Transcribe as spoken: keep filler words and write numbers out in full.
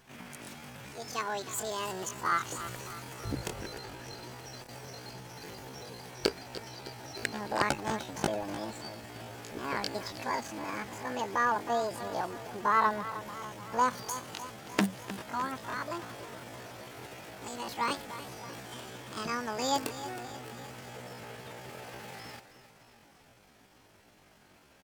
You can't wait to see that in this box. No block motion too in these. Now I'll get you close enough. It's going to be a ball of bees in your bottom left corner probably. I think that's right. And on the lid,